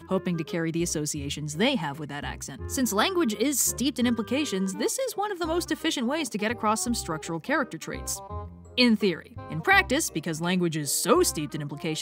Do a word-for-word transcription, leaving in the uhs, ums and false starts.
hoping to carry the associations they have with that accent. Since language is steeped in implications, this is one of the most efficient ways to get across some structural character traits. In theory. In practice, because language is so steeped in implications,